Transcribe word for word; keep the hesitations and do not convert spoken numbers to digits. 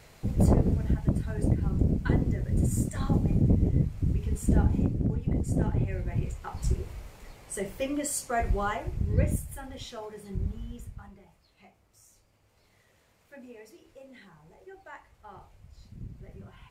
to want to have the toes come under, but to start with, we can start here, or you can start here already, it's up to you. So fingers spread wide, wrists under shoulders and knees under hips. From here, as we inhale, let your back arch, let your